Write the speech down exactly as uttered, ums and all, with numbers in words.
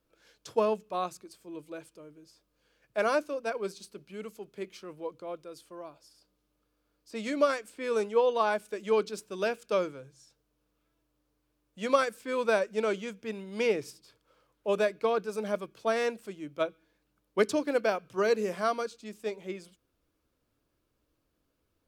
twelve baskets full of leftovers. And I thought that was just a beautiful picture of what God does for us. See, you might feel in your life that you're just the leftovers. You might feel that, you know, you've been missed or that God doesn't have a plan for you. But we're talking about bread here. How much do you think He's